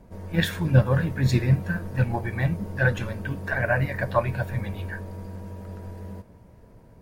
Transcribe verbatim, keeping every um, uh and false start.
És fundadora i presidenta del Moviment de la Joventut Agrària Catòlica Femenina.